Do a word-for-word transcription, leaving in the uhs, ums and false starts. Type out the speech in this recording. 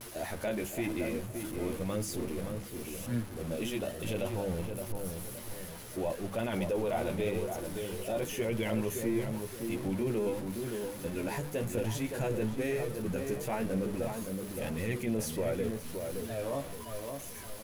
حكى لي رفيقي وكمان سوري لما اجى اجى لهون وكان عم يدور على بيت، تعرف شو يقعدوا يعملوا فيه؟ يقولوا له انه لحتى نفرجيك هذا البيت بدك تدفع لنا مبلغ، يعني هيك ينصبوا عليه. ايوه